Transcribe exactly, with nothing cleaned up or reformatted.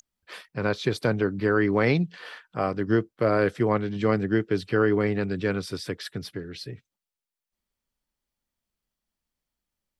And that's just under Gary Wayne. Uh, the group, uh, if you wanted to join the group, is Gary Wayne and the Genesis six Conspiracy.